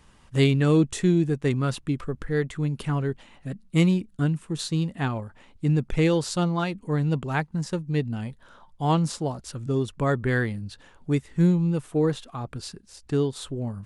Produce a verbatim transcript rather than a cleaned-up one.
They know, too, that they must be prepared to encounter at any unforeseen hour, in the pale sunlight or in the blackness of midnight, onslaughts of those barbarians with whom the forest opposite still swarm.